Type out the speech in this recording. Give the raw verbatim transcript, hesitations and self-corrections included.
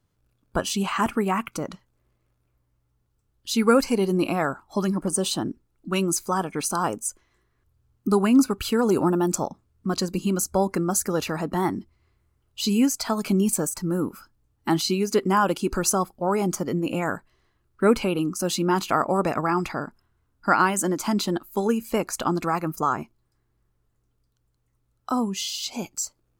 But she had reacted. She rotated in the air, holding her position, wings flat at her sides. The wings were purely ornamental, much as Behemoth's bulk and musculature had been. She used telekinesis to move, and she used it now to keep herself oriented in the air, rotating so she matched our orbit around her, her eyes and attention fully fixed on the dragonfly. Oh, shit,